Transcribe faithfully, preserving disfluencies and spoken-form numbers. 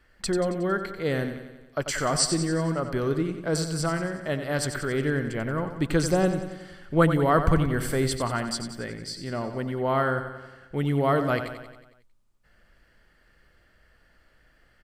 to your own work and a trust in your own ability as a designer and as a creator in general. Because then when you are putting your face behind some things, you know, when you are, when you are like